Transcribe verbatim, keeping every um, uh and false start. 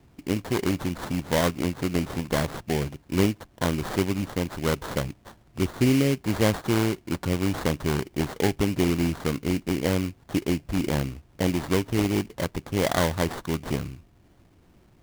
Interagency Fog Information Dashboard, linked on the Civil Defense website. The FEMA Disaster Recovery Center is open daily from eight a m to eight p m and is located at the K L High School gym.